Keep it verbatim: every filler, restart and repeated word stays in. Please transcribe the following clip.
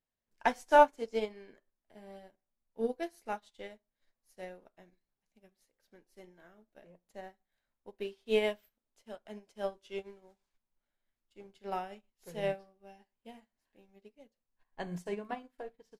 I started in uh, August last year, so um, I think I'm six months in now, but yeah. uh, we'll be here till until June or June, July. Brilliant. So uh, yeah, it's been really good. And so your main focus has